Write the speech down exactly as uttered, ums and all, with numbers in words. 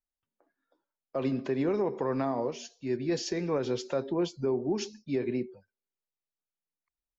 A l'interior del pronaos hi havia sengles estàtues d'August i Agripa.